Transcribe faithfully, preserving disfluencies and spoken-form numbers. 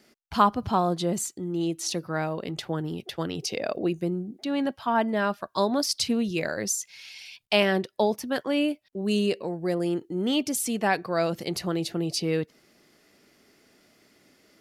Pop Apologist needs to grow in twenty twenty-two. We've been doing the pod now for almost two years. And ultimately, we really need to see that growth in twenty twenty-two.